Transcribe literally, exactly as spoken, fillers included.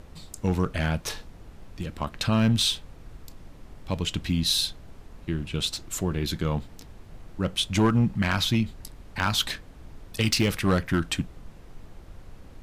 over at the Epoch Times, published a piece here just four days ago. Reps Jordan Massey ask A T F director to